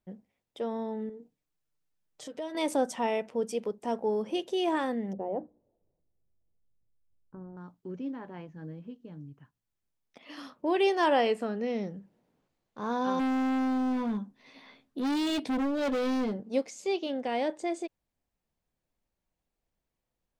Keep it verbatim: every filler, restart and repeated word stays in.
좀 주변에서 잘 보지 못하고 희귀한가요? 아, 우리나라에서는 희귀합니다. 우리나라에서는, 아, 이 동물은 육식인가요? 채식?